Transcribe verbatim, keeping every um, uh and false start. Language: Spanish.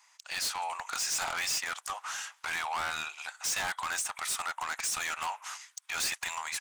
eso nunca se sabe, es cierto, pero igual, sea con esta persona con la que estoy o no, yo sí tengo mis